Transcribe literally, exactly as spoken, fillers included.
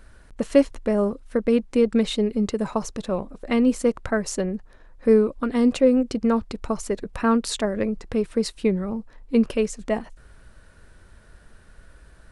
The fifth bill forbade the admission into the hospital of any sick person who, on entering, did not deposit a pound sterling to pay for his funeral in case of death.